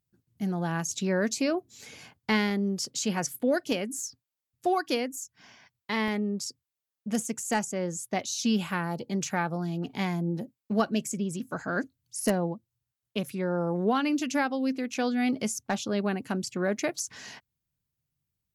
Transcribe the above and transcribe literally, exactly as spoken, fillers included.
in the last year or two. And she has four kids, four kids, and the successes that she had in traveling and what makes it easy for her. So if you're wanting to travel with your children, especially when it comes to road trips,